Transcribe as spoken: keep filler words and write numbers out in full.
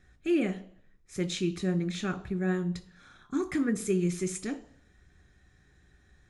"Here," said she, turning sharply round, "I'll come and see your sister."